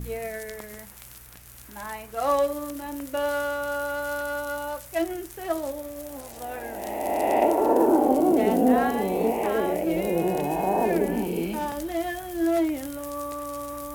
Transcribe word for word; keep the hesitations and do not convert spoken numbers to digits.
Here, my golden book and silver, and I have here